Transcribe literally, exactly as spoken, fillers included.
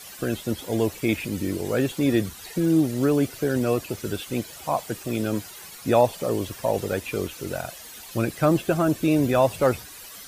for instance, a location bugle. I just needed two really clear notes with a distinct pop between them. The All-Star was the call that I chose for that. When it comes to hunting, the All-Star's